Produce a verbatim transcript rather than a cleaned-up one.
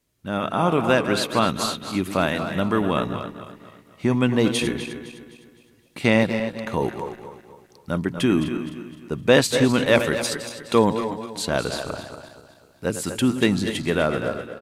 Now, out of that response, you find, number one, human nature can't cope. Number two, the best human efforts don't satisfy. That's the two things that you get out of that.